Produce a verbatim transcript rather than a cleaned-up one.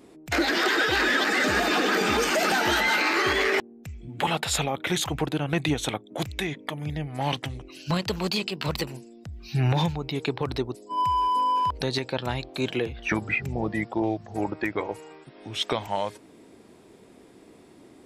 बोला था साला अखिलेश को वोट देना, नहीं दिया साला, कुत्ते कमीने मार दूंगा। मैं तो मोदी के वोट देबू, मोह मोदी के वोट देबू, तजे करना है कर ले। जो भी मोदी को वोट देगा उसका हाथ